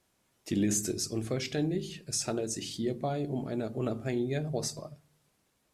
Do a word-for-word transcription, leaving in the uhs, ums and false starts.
Die Liste ist unvollständig, es handelt sich hierbei um eine unabhängige Auswahl.